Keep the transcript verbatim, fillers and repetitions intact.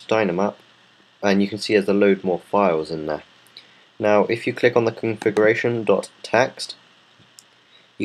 Dynamap, and you can see as they load more files in there. Now if you click on the configuration.txt,